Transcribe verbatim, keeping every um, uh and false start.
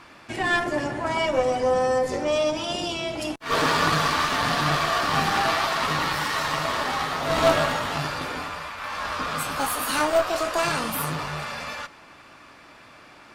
So this is how you could die.